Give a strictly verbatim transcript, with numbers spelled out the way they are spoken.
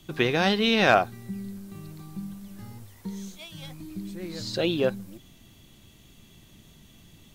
A big idea. See ya. See ya. See ya.